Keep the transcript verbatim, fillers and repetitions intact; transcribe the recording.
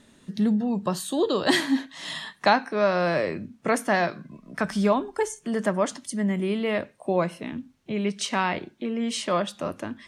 любую посуду как просто как емкость для того, чтобы тебе налили кофе или чай, или еще что-то.